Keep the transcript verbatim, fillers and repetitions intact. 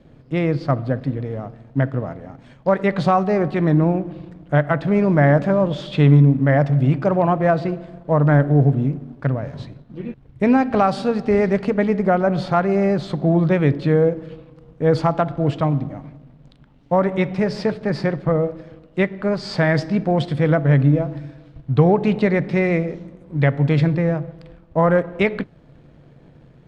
ये सबजैक्ट जिहड़े आ मैं करवा रहा। और एक साल दे विच मैनूं अठवीं नूं मैथ और छेवीं नूं मैथ भी करवाउणा पिया सी और मैं वो भी करवाया सी। इन्हां क्लासिस ते देखिए पहली तो गल है सारे स्कूल दे विच सत्त अठ पोस्टां हुंदियां और इत्थे सिर्फ तो सिर्फ एक साइंस की पोस्ट फिलअप हैगी आ, दो टीचर इत्थे डेपूटेशन ते आ और एक